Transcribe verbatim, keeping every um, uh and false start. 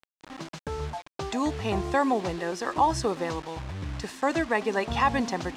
Dual-pane thermal windows are also available to further regulate cabin temperature